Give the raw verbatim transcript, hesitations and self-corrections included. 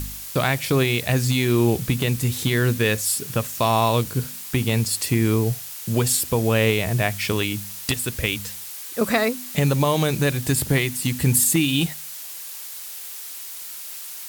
So actually, as you begin to hear this, the fog begins to wisp away and actually dissipate. Okay. And the moment that it dissipates, you can see